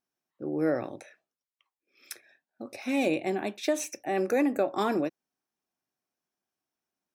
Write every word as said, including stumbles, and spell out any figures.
the world. Okay, and I just, I'm going to go on with